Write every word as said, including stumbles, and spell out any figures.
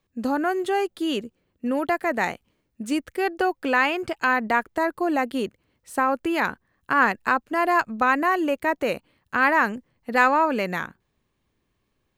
ᱫᱷᱚᱱᱚᱱᱡᱚᱭ ᱠᱤᱨ note ᱟᱠᱟᱫᱟᱭ, ᱡᱤᱛᱠᱟᱹᱨ ᱫᱚ ᱠᱞᱟᱭᱮᱱᱴ ᱟᱨ ᱰᱟᱠᱛᱟᱨ ᱠᱚ ᱞᱟᱹᱜᱤᱫ ᱥᱟᱣᱛᱤᱭᱟᱹ ᱟᱨ ᱟᱯᱱᱟᱨᱟᱜ ᱵᱟᱱᱟᱨ ᱞᱮᱠᱟᱛᱮ ᱟᱲᱟᱝ ᱨᱟᱣᱟᱣ ᱞᱮᱱᱟ ᱾